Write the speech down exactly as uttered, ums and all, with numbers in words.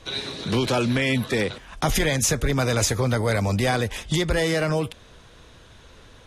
brutalmente. A Firenze, prima della seconda guerra mondiale, gli ebrei erano oltre